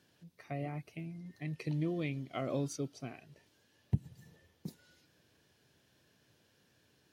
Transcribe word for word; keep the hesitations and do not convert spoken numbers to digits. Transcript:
Kayaking and canoeing are also planned.